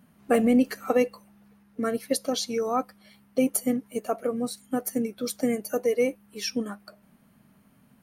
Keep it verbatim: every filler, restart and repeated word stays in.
Baimenik gabeko manifestazioak deitzen eta promozionatzen dituztenentzat ere isunak.